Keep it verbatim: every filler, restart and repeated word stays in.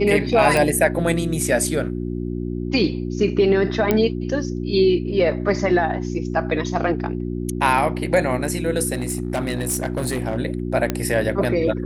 Tiene Eh, ocho ah, o sea, él años. está como en iniciación. Sí, sí, tiene ocho añitos y, y, eh, pues él ah, sí está apenas arrancando. Ah, ok. Bueno, aún así lo de los tenis sí también es aconsejable para que se vaya Ok. cuidando la